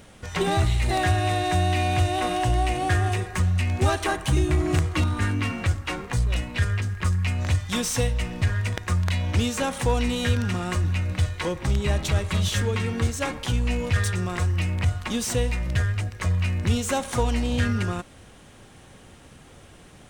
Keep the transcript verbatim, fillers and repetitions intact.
Yeah, what a cute man. You say, me's a funny man, but me I try to show you me's a cute man. You say, me's a funny man.